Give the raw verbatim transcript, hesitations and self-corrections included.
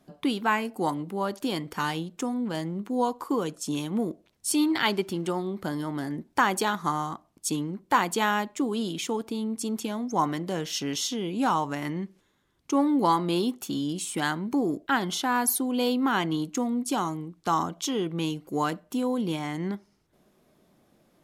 对外广播电台中文播客节目。亲爱的听众朋友们，大家好，请大家注意收听今天我们的时事要闻。中国媒体宣布暗杀苏雷曼尼中将导致美国丢脸。